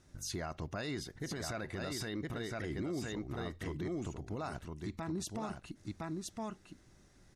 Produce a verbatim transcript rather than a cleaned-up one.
disgraziato paese e pensare che da sempre è in uso un altro detto popolare: i panni sporchi, i panni sporchi.